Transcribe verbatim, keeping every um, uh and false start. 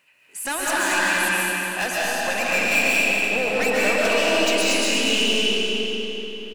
Sometimes, us women will relocate just to be